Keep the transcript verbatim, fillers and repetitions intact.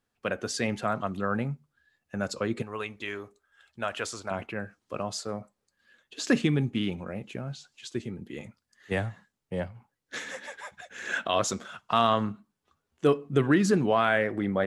but at the same time, I'm learning. And that's all you can really do, not just as an actor, but also just a human being, right, Josh? Just a human being. Yeah, yeah. Awesome. Um, the the reason why we might